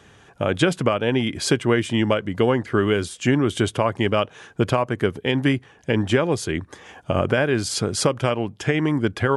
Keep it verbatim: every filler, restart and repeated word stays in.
uh, just about any situation you might be going through. As June was just talking about the topic of envy and jealousy, uh, that is uh, subtitled Taming the Terrible